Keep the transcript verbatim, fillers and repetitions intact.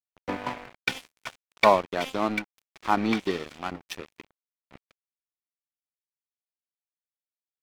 کارگردان حمید منوچهری.